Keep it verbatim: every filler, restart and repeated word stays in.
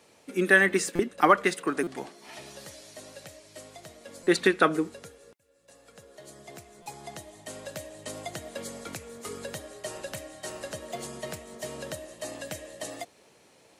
Internet speed আবার test করে দেখব। টেস্টে চাপ দেব।